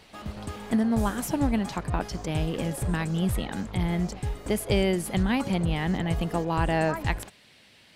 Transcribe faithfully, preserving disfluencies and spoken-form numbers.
And then the last one we're going to talk about today is magnesium. And this is, in my opinion, and I think a lot of experts